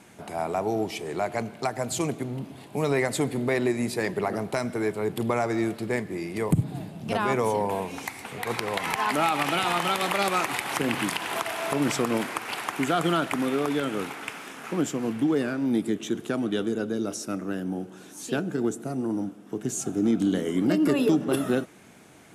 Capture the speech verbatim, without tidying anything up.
La voce, la, can la canzone più, una delle canzoni più belle di sempre, la cantante tra le più brave di tutti i tempi, io Grazie. davvero proprio... Brava, brava, brava, brava. Senti, come sono... Scusate un attimo, devo dire una cosa. Come sono due anni che cerchiamo di avere Adele a Sanremo, sì. se anche quest'anno non potesse venire lei, non è che tu...